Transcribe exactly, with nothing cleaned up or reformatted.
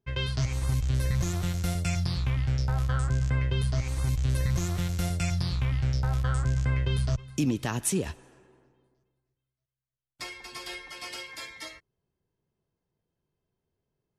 Imitacija.